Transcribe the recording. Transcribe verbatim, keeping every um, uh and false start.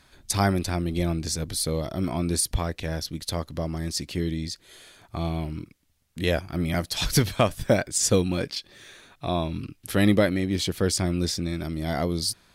time and time again on this episode, I'm on this podcast, we talk about my insecurities. Um, yeah, I mean, I've talked about that so much. Um, for anybody, maybe it's your first time listening. I mean, I, I was